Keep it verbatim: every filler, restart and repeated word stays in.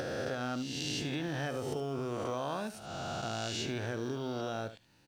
Um, she didn't have a four-wheel drive. Uh, she had a little uh,